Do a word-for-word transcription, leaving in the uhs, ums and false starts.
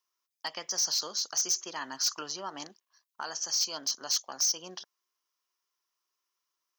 Aquests assessors assistiran exclusivament a les sessions les quals siguin